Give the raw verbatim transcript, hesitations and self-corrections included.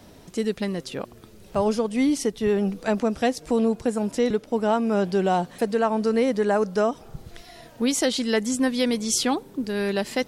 De pleine nature. Alors aujourd'hui, c'est une, un point presse pour nous présenter le programme de la fête de la randonnée et de la outdoor. Oui, il s'agit de la dix-neuvième édition de la fête